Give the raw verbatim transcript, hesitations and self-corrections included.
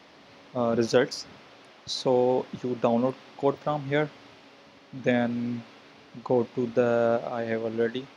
uh, results. So you download code from here, then go to the I have already